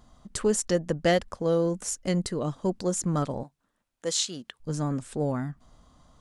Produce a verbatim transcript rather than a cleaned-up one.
twisted the bedclothes into a hopeless muddle. The sheet was on the floor.